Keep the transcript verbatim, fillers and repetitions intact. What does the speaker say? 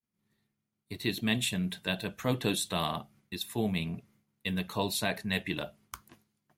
It is mentioned that a protostar is forming in the Coalsack Nebula.